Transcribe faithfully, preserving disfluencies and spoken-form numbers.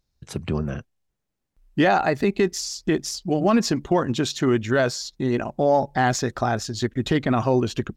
of doing that? Yeah, I think it's, it's well, one, it's important just to address, you know, all asset classes. If you're taking a holistic